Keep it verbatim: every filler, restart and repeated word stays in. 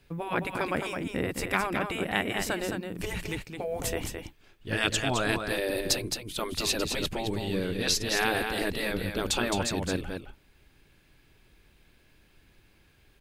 hvor det kommer ind øh, til gavn, og det er sådan virkelig gode til. Ja, jeg tror, at øh, en ting, ting, som de sætter pris på i øh, S, det er, at det her, det er, der er jo tre år til et valg.